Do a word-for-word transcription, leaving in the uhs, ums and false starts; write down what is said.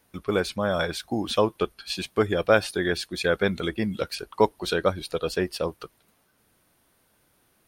põles maja ees kuus autot, siis Põhja päästekeskus jääb endale kindlaks, et kokku sai kahjustada seitse autot.